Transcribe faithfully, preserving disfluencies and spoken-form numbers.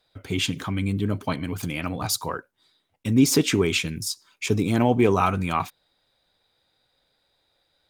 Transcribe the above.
a patient coming into an appointment with an animal escort. In these situations, should the animal be allowed in the office?